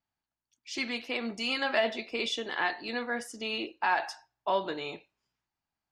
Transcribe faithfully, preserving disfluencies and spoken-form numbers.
She became Dean of Education at University at Albany.